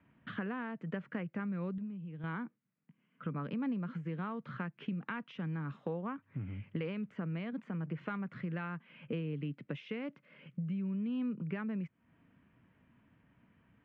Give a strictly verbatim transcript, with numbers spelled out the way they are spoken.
חל"ת דווקא הייתה מאוד מהירה, כלומר, אם אני מחזירה אותך כמעט שנה אחורה, mm-hmm. לאמצע מרץ, המגפה מתחילה אה, להתפשט, דיונים גם במשרד,